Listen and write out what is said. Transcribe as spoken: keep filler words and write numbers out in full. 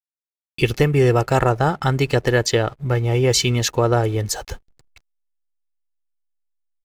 Irtenbide bakarra da handik ateratzea, baina ia ezinezkoa da haientzat.